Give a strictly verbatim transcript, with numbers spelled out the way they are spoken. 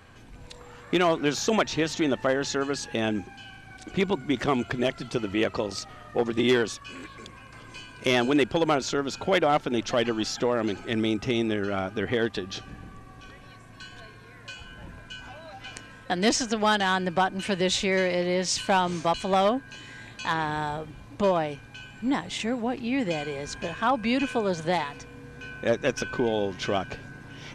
You know, there's so much history in the fire service, and people become connected to the vehicles over the years. And when they pull them out of service, quite often they try to restore them and, and maintain their, uh, their heritage. And this is the one on the button for this year. It is from Buffalo. Uh, boy, I'm not sure what year that is, but how beautiful is that? Yeah, that's a cool truck.